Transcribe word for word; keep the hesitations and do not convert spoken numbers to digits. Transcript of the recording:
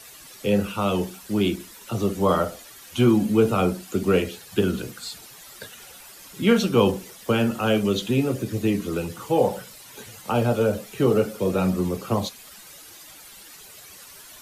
in how we, as it were, do without the great buildings. Years ago, when I was Dean of the Cathedral in Cork, I had a curate called Andrew McCross.